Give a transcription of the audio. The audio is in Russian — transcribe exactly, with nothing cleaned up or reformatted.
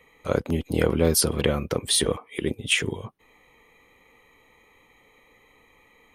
отнюдь не является вариантом «все или ничего».